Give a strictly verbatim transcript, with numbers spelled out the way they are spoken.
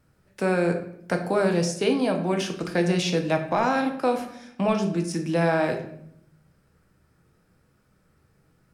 Это такое растение, больше подходящее для парков, может быть, и для